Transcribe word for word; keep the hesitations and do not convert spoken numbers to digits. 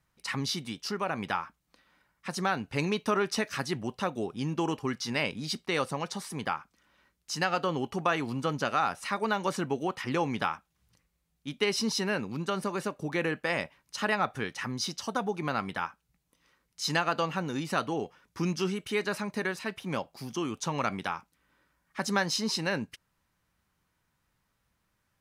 잠시 뒤 출발합니다. 하지만 백 미터를 채 가지 못하고 인도로 돌진해 이십 대 여성을 쳤습니다. 지나가던 오토바이 운전자가 사고 난 것을 보고 달려옵니다. 이때 신 씨는 운전석에서 고개를 빼 차량 앞을 잠시 쳐다보기만 합니다. 지나가던 한 의사도 분주히 피해자 상태를 살피며 구조 요청을 합니다. 하지만 신 씨는